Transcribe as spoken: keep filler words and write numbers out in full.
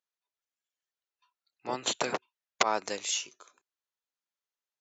монстр падальщик